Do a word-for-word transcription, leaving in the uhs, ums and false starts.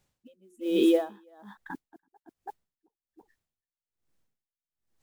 Ini sih, iya.